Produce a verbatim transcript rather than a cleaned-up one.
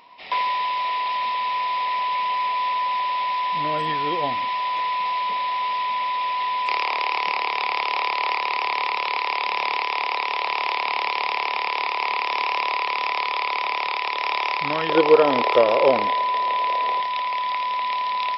ノイズオン。ノイズブランカーオン。